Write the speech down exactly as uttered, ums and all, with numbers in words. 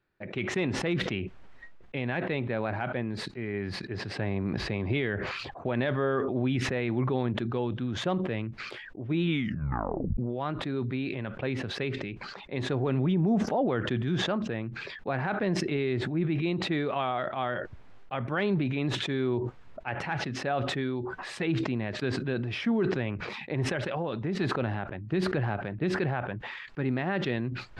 that kicks in, safety. And I think that what happens is is the same same here. Whenever we say we're going to go do something, we want to be in a place of safety. And so when we move forward to do something, what happens is we begin to, our our our brain begins to attach itself to safety nets, this, the, the sure thing. And it starts saying, oh, this is going to happen. This could happen. This could happen. But imagine